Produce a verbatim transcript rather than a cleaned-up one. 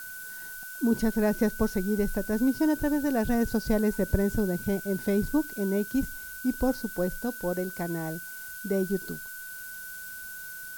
Muchas gracias por seguir esta transmisión a través de las redes sociales de Prensa U D G en Facebook, en X y por supuesto por el canal de YouTube.